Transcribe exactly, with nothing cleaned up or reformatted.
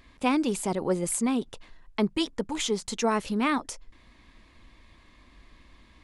Dandy said it was a snake and beat the bushes to drive him out.